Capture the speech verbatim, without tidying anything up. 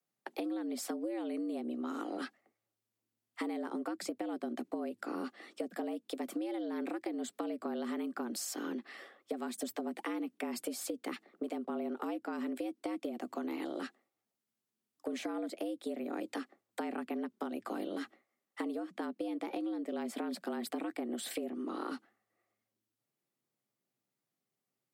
Englannissa Wirralin niemimaalla. Hänellä on kaksi pelotonta poikaa, jotka leikkivät mielellään rakennuspalikoilla hänen kanssaan ja vastustavat äänekkäästi sitä, miten paljon aikaa hän viettää tietokoneella. Kun Charlotte ei kirjoita tai rakenna palikoilla, hän johtaa pientä englantilais-ranskalaista rakennusfirmaa.